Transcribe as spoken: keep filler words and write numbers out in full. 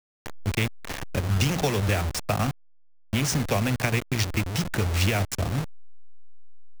Okay? Dincolo de asta, ei sunt oameni care își dedică viața